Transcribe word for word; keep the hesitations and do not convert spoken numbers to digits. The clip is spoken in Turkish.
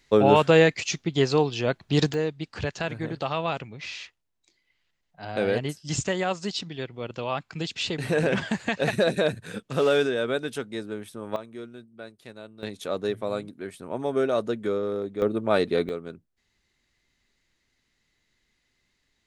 O Olabilir. adaya küçük bir gezi olacak. Bir de bir krater gölü Aha. daha varmış. Ee, yani Evet. listeye yazdığı için biliyorum bu arada. O hakkında hiçbir şey bilmiyorum. Olabilir ya. Ben de çok gezmemiştim. Van Gölü'nün ben kenarına hiç Hı adayı falan hı. gitmemiştim. Ama böyle ada gö gördüm mü? Hayır ya, görmedim.